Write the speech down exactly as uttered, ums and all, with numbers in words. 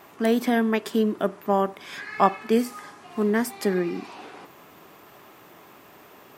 later make him abbot of this monastery.